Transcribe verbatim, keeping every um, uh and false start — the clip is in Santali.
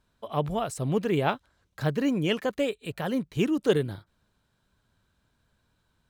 ᱟᱵᱚᱣᱟᱜ ᱥᱟᱹᱢᱩᱫ ᱨᱮᱭᱟᱜ ᱠᱷᱟᱹᱫᱽᱨᱤᱧ ᱧᱮᱞ ᱠᱟᱛᱮ ᱮᱠᱟᱞᱤᱧ ᱛᱷᱤᱨ ᱩᱛᱟᱹᱨ ᱮᱱᱟ ᱾